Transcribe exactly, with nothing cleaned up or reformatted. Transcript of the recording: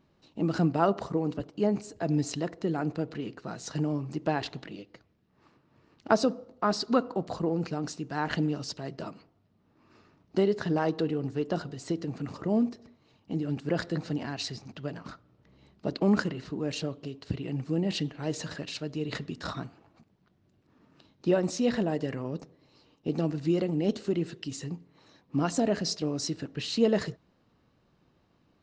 en begin bou op grond wat eens 'n mislukte landbouprojek was, genaamd die Perskebreek. As, op, as ook op grond langs die Bergemeelspruitdam. Dit het gelei tot die onwettige besetting van grond en die ontwrigting van die R ses en twintig, wat ongerief veroorsaak het vir die inwoners en reisigers wat deur die gebied gaan. Die A N C-geleide raad het na bewering net voor die verkiesing massa-registrasie vir persele